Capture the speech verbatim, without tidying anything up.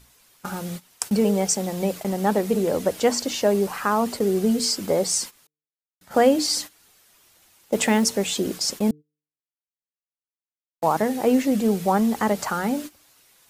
um, doing this in, a, in another video, but just to show you how to release this, place the transfer sheets in water. I usually do one at a time,